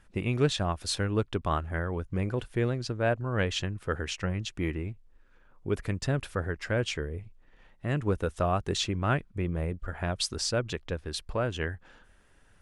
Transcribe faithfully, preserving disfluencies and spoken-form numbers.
The English officer looked upon her with mingled feelings of admiration for her strange beauty, with contempt for her treachery, and with the thought that she might be made perhaps the subject of his pleasure,